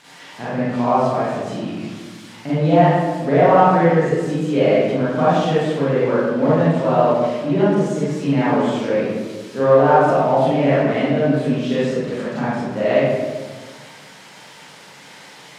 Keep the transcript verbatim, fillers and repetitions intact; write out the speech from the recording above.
have been caused by fatigue. And yet, rail operators at C T A can request shifts where they work more than twelve, even up to sixteen hours straight. They're allowed to alternate at random between shifts at different times of day.